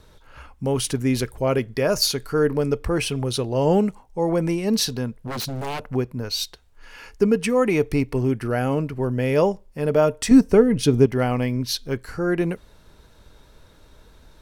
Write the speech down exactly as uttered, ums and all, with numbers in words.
Most of these aquatic deaths occurred when the person was alone or when the incident was not witnessed. The majority of people who drowned were male, and about two-thirds of the drownings occurred in